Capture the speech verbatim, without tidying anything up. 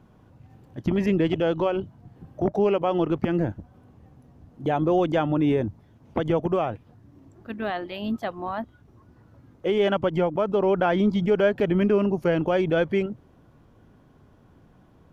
achi missing de do gol ku ku la ba ngor ga pianga jambe wo jamoni yen pa jok dwal ku dwal de in chamot e yena pa jok ba doro da yin ci jodo ke de min don ku fen ko ai do ping